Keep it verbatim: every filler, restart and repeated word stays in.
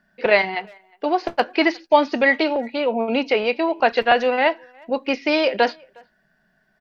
फेंक रहे हैं, तो वो सबकी रिस्पॉन्सिबिलिटी होगी, होनी चाहिए कि वो कचरा जो है वो किसी